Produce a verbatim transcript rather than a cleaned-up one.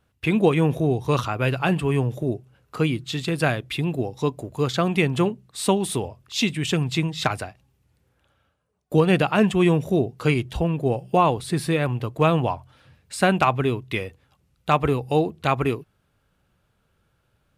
苹果用户和海外的安卓用户可以直接在苹果和谷歌商店中搜索戏剧圣经下载。国内的安卓用户可以通过 wow C C M 的官网 三 w 点 w o w